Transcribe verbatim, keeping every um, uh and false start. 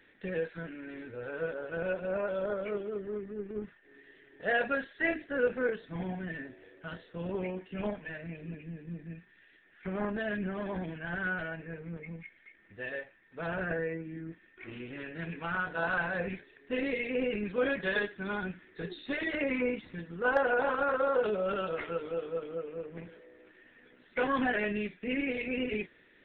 different love. Ever since the first moment I spoke your name, from then on I knew that by you being in my life, things were destined to change with love. So many people